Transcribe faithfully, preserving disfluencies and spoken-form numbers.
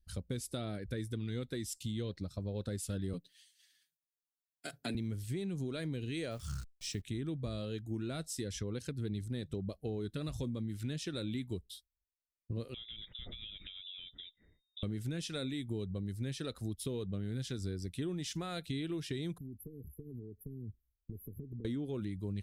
מחפש את ההזדמנויות העסקיות לחברות הישראליות. אני מבין ואולי מריח שכאילו ברגולציה שהולכת ונבנית, או, או יותר נכון במבנה של הליגות, במבנה של הליגות, במבנה של הקבוצות, במבנה של זה, זה כאילו נשמע כאילו שאם קבוצה לשחק ביורוליג, או